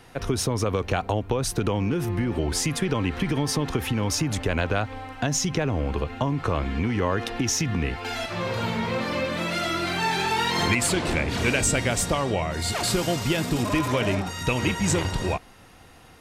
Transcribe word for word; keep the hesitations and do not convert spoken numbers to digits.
quatre cents avocats en poste dans neuf bureaux situés dans les plus grands centres financiers du Canada, ainsi qu'à Londres, Hong Kong, New York et Sydney. Les secrets de la saga Star Wars seront bientôt dévoilés dans l'épisode trois.